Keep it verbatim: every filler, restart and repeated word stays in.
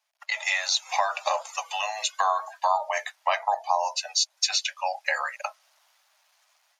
It is part of the Bloomsburg-Berwick Micropolitan Statistical Area.